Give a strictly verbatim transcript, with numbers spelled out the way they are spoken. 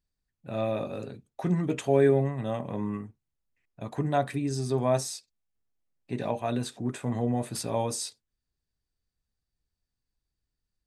äh, Kundenbetreuung, ne, ähm, äh, Kundenakquise, sowas. Geht auch alles gut vom Homeoffice aus.